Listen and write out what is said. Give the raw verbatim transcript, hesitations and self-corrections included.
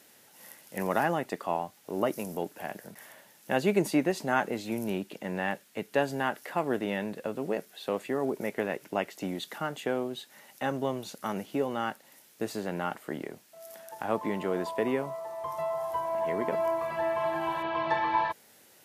in what I like to call a lightning bolt pattern. Now as you can see, this knot is unique in that it does not cover the end of the whip. So if you're a whip maker that likes to use conchos, emblems on the heel knot, this is a knot for you. I hope you enjoy this video. Here we go.